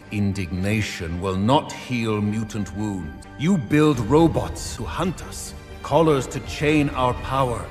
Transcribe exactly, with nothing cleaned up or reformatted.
Indignation will not heal mutant wounds. You build robots who hunt us, collars to chain our power.